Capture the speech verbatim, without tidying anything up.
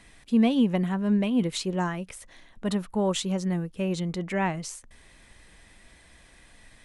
She may even have a maid if she likes, but of course she has no occasion to dress.